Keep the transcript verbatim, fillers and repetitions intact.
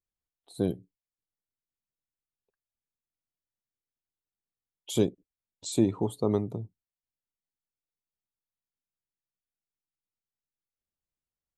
sí, sí, sí, justamente.